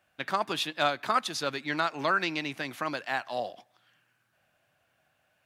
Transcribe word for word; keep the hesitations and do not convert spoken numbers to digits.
accomplish, uh, conscious of it, you're not learning anything from it at all.